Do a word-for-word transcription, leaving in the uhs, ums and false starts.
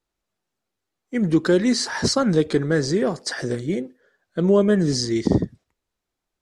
Imddukal-is ḥṣan dakken Maziɣ d teḥdayin am waman d zzit.